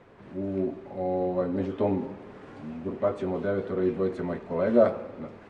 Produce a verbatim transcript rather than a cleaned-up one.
u, ovaj, među tom grupacijom od devetoro i dvojice mojih kolega.